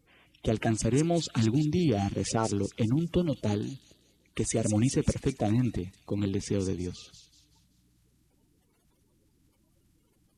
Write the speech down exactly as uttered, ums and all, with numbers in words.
que alcanzaremos algún día a rezarlo en un tono tal que se armonice perfectamente con el deseo de Dios.